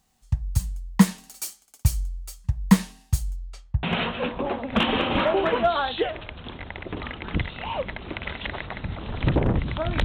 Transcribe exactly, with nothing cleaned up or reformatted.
Oh my god! Shit!